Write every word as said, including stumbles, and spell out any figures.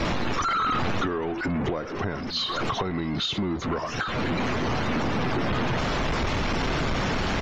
Girl in black pants, climbing smooth rock.